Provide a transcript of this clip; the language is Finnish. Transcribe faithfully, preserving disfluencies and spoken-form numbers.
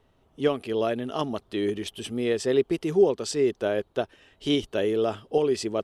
jonkinlainen ammattiyhdistysmies, eli piti huolta siitä, että hiihtäjillä olisivat